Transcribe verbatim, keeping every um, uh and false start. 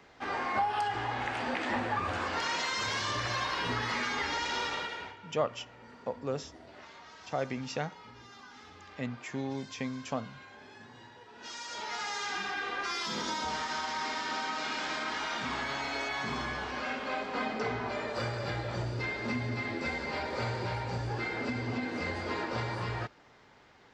George Oehlers, Cai Bingxia, and Chu Cheng Chuan.